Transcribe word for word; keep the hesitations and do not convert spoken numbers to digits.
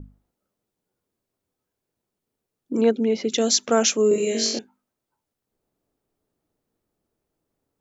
Нет, мне сейчас спрашиваю, если.